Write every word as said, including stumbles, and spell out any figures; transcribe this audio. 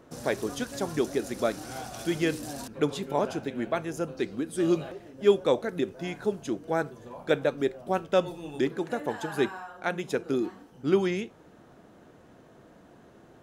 phải tổ chức trong điều kiện dịch bệnh. Tuy nhiên, đồng chí Phó Chủ tịch Ủy ban Nhân dân tỉnh Nguyễn Duy Hưng yêu cầu các điểm thi không chủ quan, cần đặc biệt quan tâm đến công tác phòng chống dịch, an ninh trật tự, lưu ý